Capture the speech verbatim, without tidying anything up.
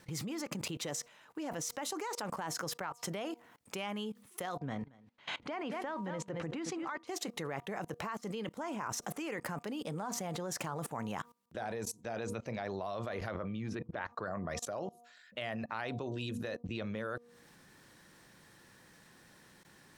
His music can teach us. We have a special guest on Classical Sprouts today, Danny Feldman. Danny Feldman is the producing artistic director of the Pasadena Playhouse, a theater company in Los Angeles, California. That is that is the thing I love. I have a music background myself, and I believe that the American